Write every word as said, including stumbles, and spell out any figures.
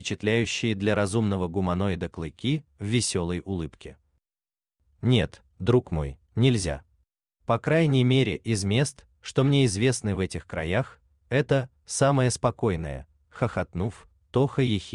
впечатляющие для разумного гуманоида клыки в веселой улыбке. Нет, друг мой, нельзя. По крайней мере, из мест, что мне известны в этих краях, это самое спокойное, хохотнув, Тоха ехидно